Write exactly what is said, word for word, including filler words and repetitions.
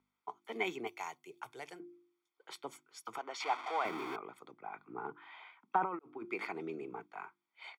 Δεν έγινε κάτι, απλά ήταν στο, στο φαντασιακό έμεινε όλο αυτό το πράγμα, παρόλο που υπήρχαν μηνύματα.